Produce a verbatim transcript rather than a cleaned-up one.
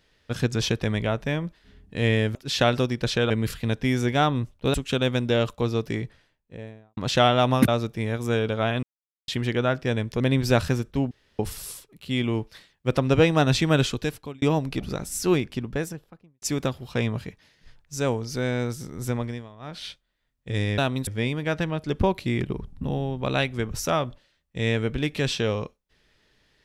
איך את זה שאתם הגעתם. שאלת אותי את השאלה, מבחינתי זה גם, אתה יודע, סוג של אבן דרך כל זאת, השאלה אמרת הזאת, איך זה לראיין אנשים שגדלתי עליהם, אתה יודע, אם זה אחרי זה טוב, כאילו, ואתה מדבר עם האנשים האלה שוטף כל יום, כאילו זה עשוי, כאילו באיזה פאקינג מציאות אנחנו חיים, אחי. זהו, זה, זה, זה מגניב ממש. ואם הגעתם לפה, כאילו, תנו בלייק ובסאב, ובלי קשר,